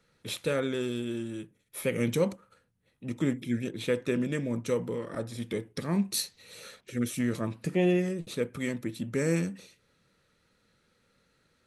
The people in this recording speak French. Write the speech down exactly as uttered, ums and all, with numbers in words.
J'étais allé faire un job. Du coup, je viens- j'ai terminé mon job euh, à dix-huit heures trente. Je me suis rentré, j'ai pris un petit bain.